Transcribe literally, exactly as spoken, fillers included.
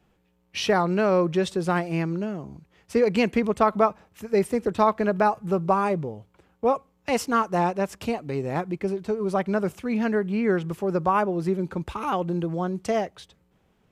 shall know just as I am known. See, again, people talk about, they think they're talking about the Bible. Well, it's not that. That can't be that, because it, took, it was like another three hundred years before the Bible was even compiled into one text.